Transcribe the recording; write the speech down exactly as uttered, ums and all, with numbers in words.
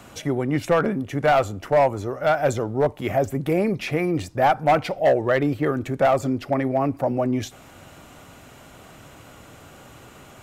When you started in two thousand twelve as a, as a rookie, has the game changed that much already here in two thousand twenty-one from when you